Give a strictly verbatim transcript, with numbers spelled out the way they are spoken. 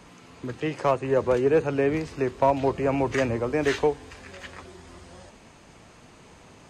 मिट्टी खासी है भाई, ये थले भी स्लिपां मोटियां मोटियां निकलदियां देखो।